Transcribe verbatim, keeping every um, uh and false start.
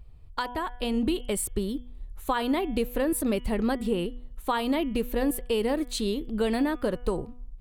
आता एन बी S P finite difference मेथडमध्ये finite difference एररची गणना करतो.